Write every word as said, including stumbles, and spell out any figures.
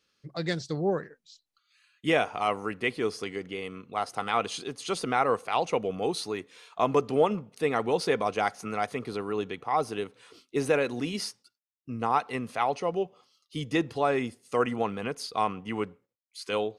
against the Warriors. Yeah, a ridiculously good game last time out. It's just, it's just a matter of foul trouble mostly. Um, but the one thing I will say about Jackson that I think is a really big positive is that at least not in foul trouble, he did play thirty-one minutes. Um, you would still